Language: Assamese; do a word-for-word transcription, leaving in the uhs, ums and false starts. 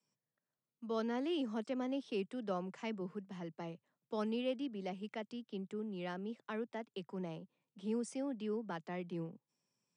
বনালে ইহঁতে মানে সেইটো দম খাই বহুত ভাল পায় পনীৰেদি বিলাহী কাটি কিন্তু নিৰামিষ আৰু তাত একো নাই ঘিউ চিউ দিওঁ বাটাৰ দিওঁ